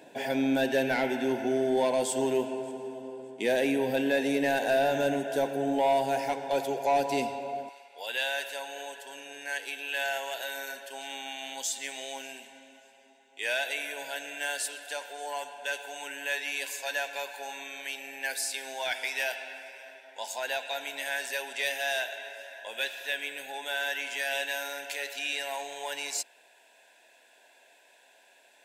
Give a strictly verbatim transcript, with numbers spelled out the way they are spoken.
محمدًا عبده ورسوله. يا أيها الذين آمنوا اتقوا الله حق تقاته ولا تموتن إلا وأنتم مسلمون. يا أيها الناس اتقوا ربكم الذي خلقكم من نفس واحدة وخلق منها زوجها وبث منهما رجالا كثيرا ونساء